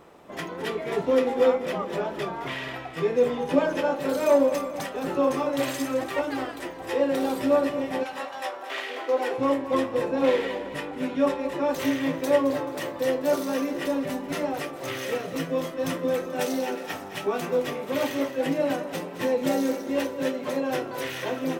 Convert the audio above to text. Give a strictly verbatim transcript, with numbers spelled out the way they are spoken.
Que soy yo desde mi fuerza sagrado, ya soy madre quiroestana, eres la flor que engalana mi corazón con deseo, y yo que casi me creo tener la dicha algún día, y así contento estaría, cuando en mis brazos te viera, sería yo quien te dijera,